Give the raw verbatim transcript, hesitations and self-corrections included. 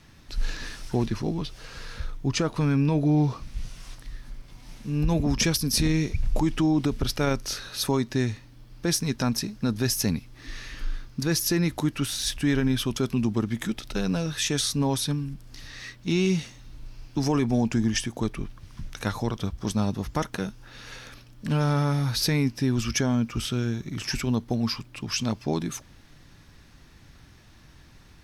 Пловдив област. Очакваме много, много участници, които да представят своите песни и танци на две сцени. Две сцени, които са ситуирани съответно до барбекютата, една шест на осем и до волейболното игрище, което така хората познават в парка. А, сцените и озвучаването са изключителна помощ от община Пловдив,